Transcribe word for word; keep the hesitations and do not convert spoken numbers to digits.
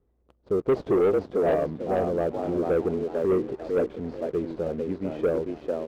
So with this tool, um, what I'm allowed to do is I can create sections based on U V shell,